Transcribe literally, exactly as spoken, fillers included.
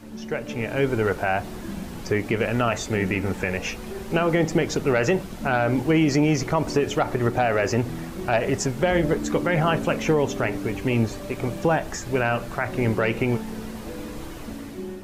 stretching it over the repair to give it a nice, smooth, even finish. Now we're going to mix up the resin. Um, we're using Easy Composites Rapid Repair Resin. Uh, it's, a very, it's got very high flexural strength, which means it can flex without cracking and breaking.